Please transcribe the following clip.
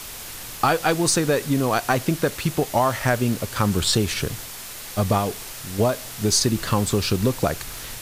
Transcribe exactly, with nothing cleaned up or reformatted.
I, I will say that, you know, I, I think that people are having a conversation about what the city council should look like.